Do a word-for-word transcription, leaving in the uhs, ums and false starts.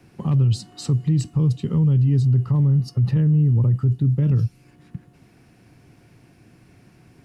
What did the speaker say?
others, so please post your own ideas in the comments and tell me what I could do better.